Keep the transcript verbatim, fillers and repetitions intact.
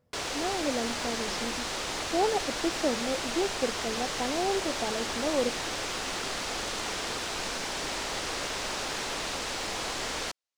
நான் உங்கள் லலிதா ரேஷ்மி. போன எபிசோடில் இதே பொருட்களில் பன்னிரண்டு தலைப்பில் ஒரு